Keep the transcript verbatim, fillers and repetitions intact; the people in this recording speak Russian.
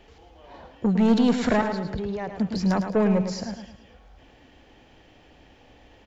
Убери фразу «приятно познакомиться».